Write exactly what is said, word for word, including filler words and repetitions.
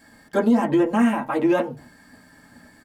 ก็เนี่ยเดือนหน้าปลายเดือน